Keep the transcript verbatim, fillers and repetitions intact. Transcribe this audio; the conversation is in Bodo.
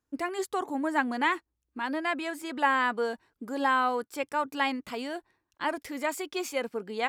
नोंथांनि स्ट'रखौ मोजां मोना मानोना बेयाव जेब्लाबो गोलाव चेकआउट लाइन थायो आरो थोजासे केशियारफोर गैया।